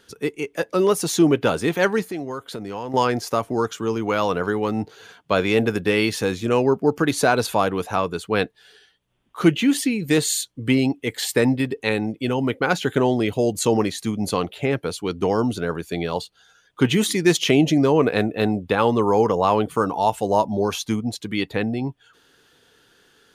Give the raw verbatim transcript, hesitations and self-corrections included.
It, it, and let's assume it does. If everything works and the online stuff works really well and everyone by the end of the day says, you know, we're we're pretty satisfied with how this went, could you see this being extended? And, you know, McMaster can only hold so many students on campus with dorms and everything else. Could you see this changing, though, and, and, and down the road allowing for an awful lot more students to be attending?